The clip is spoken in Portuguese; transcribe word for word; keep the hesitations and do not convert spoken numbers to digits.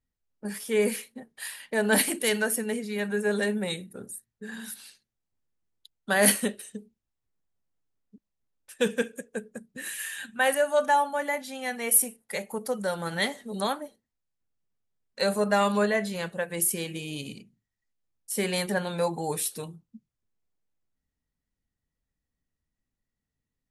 Porque eu não entendo a sinergia dos elementos. Mas, mas eu vou dar uma olhadinha nesse. É Kotodama, né? O nome? Eu vou dar uma olhadinha pra ver se ele se ele entra no meu gosto.